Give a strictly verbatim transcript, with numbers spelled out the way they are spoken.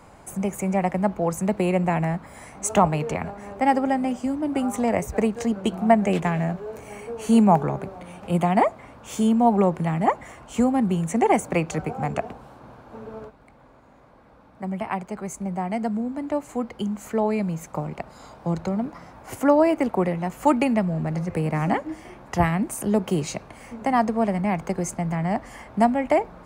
Exchange നടക്കുന്ന പോർസിൻ്റെ പേരെന്താണ്? സ്റ്റൊമേറ്റയാണ്. Then അതുപോലെ തന്നെ ഹ്യൂമൻ ബീങ്സിലെ റെസ്പിറേറ്ററി പിഗ്മെൻ്റ് ഏതാണ്? ഹീമോഗ്ലോബിൻ. ഏതാണ്? ഹീമോഗ്ലോബിനാണ് ഹ്യൂമൻ ബീങ്സിൻ്റെ റെസ്പിറേറ്ററി പിഗ്മെൻ്റ്. നമ്മുടെ അടുത്ത ക്വസ്റ്റ്യൻ എന്താണ്? The movement of food in phloem is called. ഓർത്തോണം, ഫ്ലോയത്തിൽ കൂടെയുള്ള ഫുഡിൻ്റെ മൂവ്മെൻറ്റിൻ്റെ പേരാണ് ട്രാൻസ്ലൊക്കേഷൻ. ദെൻ അതുപോലെ തന്നെ അടുത്ത ക്വസ്റ്റ്യൻ എന്താണ്? നമ്മളുടെ